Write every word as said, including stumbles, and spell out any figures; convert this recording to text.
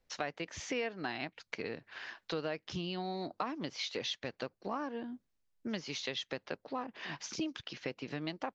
vai ter que ser, não é? Porque toda aqui um... Ai, mas isto é espetacular. Mas isto é espetacular. Sim, porque efetivamente há